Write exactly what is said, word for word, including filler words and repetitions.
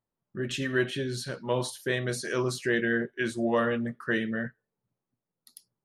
Richie Rich's most famous illustrator is Warren Kramer.